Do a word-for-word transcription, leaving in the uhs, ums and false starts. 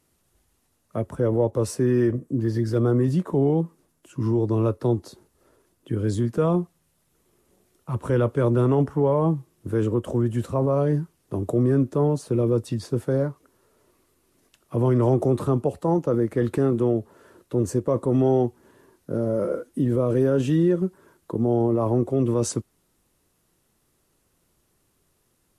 Après avoir passé des examens médicaux, toujours dans l'attente du résultat. Après la perte d'un emploi, vais-je retrouver du travail? Dans combien de temps cela va-t-il se faire? Avant une rencontre importante avec quelqu'un dont, dont on ne sait pas comment euh, il va réagir, comment la rencontre va se